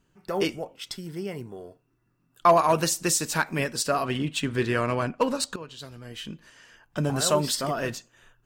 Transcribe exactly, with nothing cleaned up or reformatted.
don't it, watch T V anymore. Oh, oh, this this attacked me at the start of a YouTube video, and I went, "Oh, that's gorgeous animation," and then I the song started. Skip.